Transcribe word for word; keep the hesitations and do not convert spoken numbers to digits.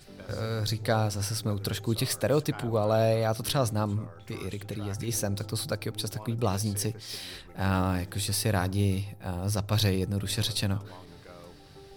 říká, zase jsme u trošku těch stereotypů, ale já to třeba znám, ty Iry, který jezdí sem, tak to jsou taky občas takový blázníci, jakože si rádi zapařejí, jednoduše řečeno.